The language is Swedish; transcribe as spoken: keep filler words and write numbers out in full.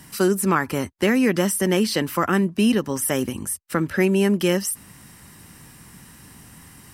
Foods Market. They're your destination for unbeatable savings. From premium gifts